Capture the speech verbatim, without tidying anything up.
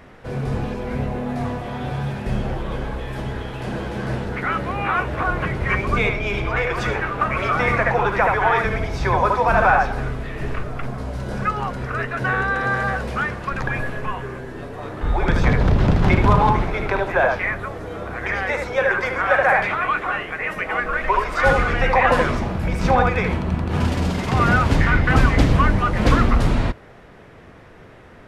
Unité éliminée, monsieur. Unité est à court de carburant et de munitions. Retour à la base. Oui, monsieur. Déploiement des unités de camouflage. L'unité signale le début de l'attaque. Position d'unité compromise. Mission annulée.